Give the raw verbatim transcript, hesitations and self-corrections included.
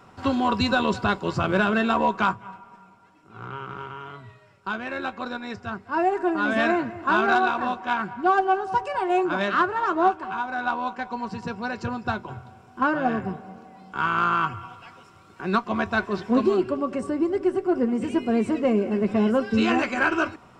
Tu mordida a los tacos. A ver, abre la boca. Ah. A ver, el acordeonista. A ver, acordeonista. A ver, abra la boca. boca. No, no, no saquen la lengua. Ver, abra la boca. A, abra la boca como si se fuera a echar un taco. Abra la boca. Ah. No come tacos. Oye, como que estoy viendo que ese acordeonista se parece al de, al de Gerardo Ortega. Sí, al de Gerardo Ortega.